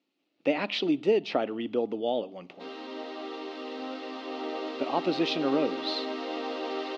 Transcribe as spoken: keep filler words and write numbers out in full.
They actually did try to rebuild the wall at one point. But opposition arose.